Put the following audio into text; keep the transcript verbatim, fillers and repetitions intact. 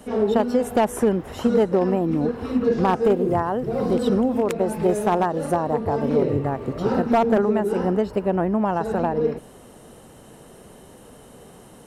Și acestea sunt și de domeniu material, deci nu vorbesc de salarizarea cadrelor didactice, că toată lumea se gândește că noi numai la salarii.